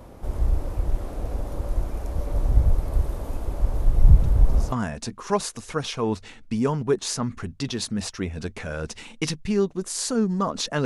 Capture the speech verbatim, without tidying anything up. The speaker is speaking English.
Desire to cross the threshold beyond which some prodigious mystery had occurred, it appealed with so much eloquence